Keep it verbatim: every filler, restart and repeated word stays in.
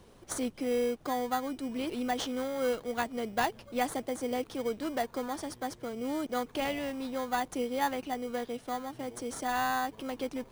C'est que quand on va redoubler, imaginons euh, on rate notre bac, il y a certains élèves qui redoublent, ben, comment ça se passe pour nous, dans quel milieu on va atterrir avec la nouvelle réforme en fait, c'est ça qui m'inquiète le plus.